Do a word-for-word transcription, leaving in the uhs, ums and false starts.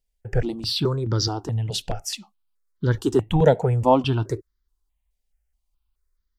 per le missioni basate nello spazio. L'architettura coinvolge la tecnologia